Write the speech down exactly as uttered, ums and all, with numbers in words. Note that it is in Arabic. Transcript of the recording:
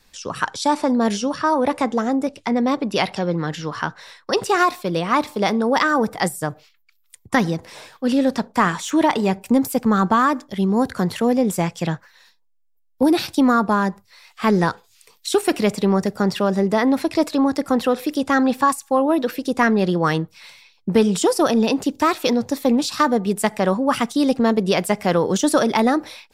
شاف المرجوحة وركض لعندك، أنا ما بدي أركب المرجوحة، وإنتي عارفة ليه؟ عارفة لأنه وقع وتأذى. طيب قولي له طب تعال شو رأيك نمسك مع بعض ريموت كنترول الذاكرة ونحكي مع بعض. هلأ شو فكرة ريموت كنترول هلدا؟ إنه فكرة ريموت كنترول فيكي تعملي فاست فورورد وفيكي تعملي ريوايند. بالجزء اللي انتي بتعرفي انه الطفل مش حابب يتذكره، هو حكي لك ما بدي اتذكره، وجزء الألم